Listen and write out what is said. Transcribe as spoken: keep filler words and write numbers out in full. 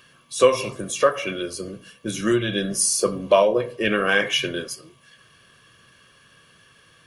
Social constructionism is rooted in symbolic interactionism.